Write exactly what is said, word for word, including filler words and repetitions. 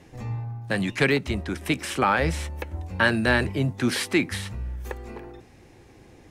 Then you cut it into thick slices and then into sticks.